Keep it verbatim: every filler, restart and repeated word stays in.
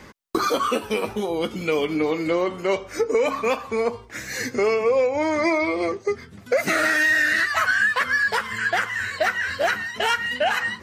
Oh, no, no, no, no. Oh, oh, oh.